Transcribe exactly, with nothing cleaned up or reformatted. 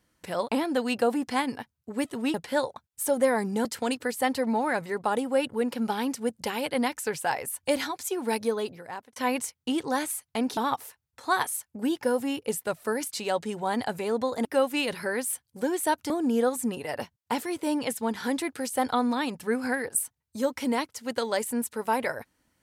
pill and the Wegovy pen with Wegopill. So there are no twenty percent or more of your body weight when combined with diet and exercise. It helps you regulate your appetite, eat less, and keep off. Plus, Wegovy is the first G L P one available in Wegovy at Hers. Lose up to no needles needed. Everything is one hundred percent online through Hers. You'll connect with a licensed provider.